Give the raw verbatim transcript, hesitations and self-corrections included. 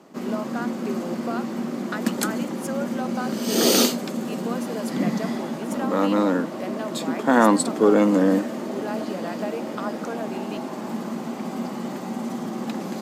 लोकांक देंवोवपाक आनी आनी चड लोकांक पळोवंक ही बस रस्त्याच्या मदींच रावली तेन्ना वायट पुराय येरादारीक आडखळ हाडिल्ली.